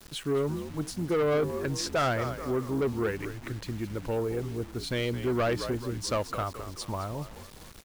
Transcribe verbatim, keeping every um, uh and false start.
this room, Witzengerode and Stein were deliberating, continued Napoleon with the same derisive and self-confident smile.